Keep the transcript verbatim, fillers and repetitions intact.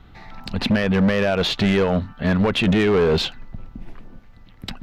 It's made, they're made out of steel, and what you do is